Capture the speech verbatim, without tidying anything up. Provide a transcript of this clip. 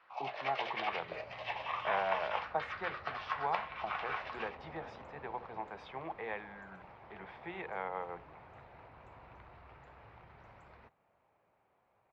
hautement recommandable. Euh, Fasquelle fait le choix en fait de la diversité des représentations et elle, et le fait euh,